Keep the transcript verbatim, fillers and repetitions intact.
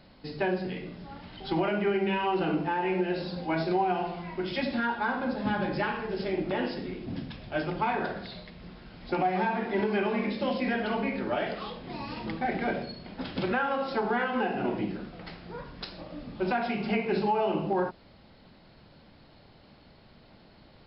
density. So what I'm doing now is I'm adding this Wesson oil, which just ha happens to have exactly the same density as the Pyrex. So if I have it in the middle, you can still see that middle beaker, right? Okay, good. But now let's surround that middle beaker. Let's actually take this oil and pour it